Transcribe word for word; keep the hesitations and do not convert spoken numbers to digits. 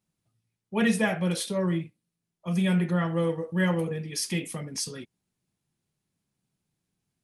What is that but a story of the Underground Railroad and the escape from enslavement?